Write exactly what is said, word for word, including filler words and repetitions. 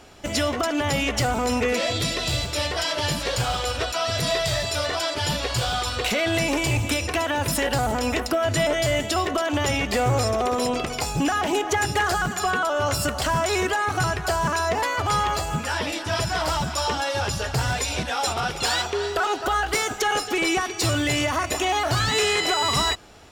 जो बनाई जंग खेली के करा से रंग करे जो बनाई जंग नहीं जगह पास ठाई रहता है नहीं जगह पास ठाई रहता टेम्परेचर पिया चुलिया के हाई रहता।